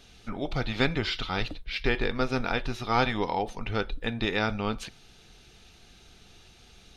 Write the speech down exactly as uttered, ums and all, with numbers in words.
Wenn Opa die Wände streicht, stellt er immer sein altes Radio auf und hört N D R neunzig.